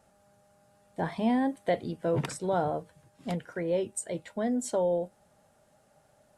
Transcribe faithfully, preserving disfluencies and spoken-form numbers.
The hand that evokes love and creates a twin soul.